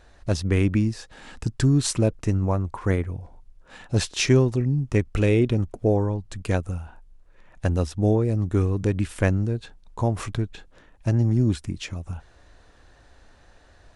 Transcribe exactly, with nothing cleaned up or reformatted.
As babies, the two slept in one cradle. As children, they played and quarreled together. And as boy and girl, they defended, comforted, and amused each other.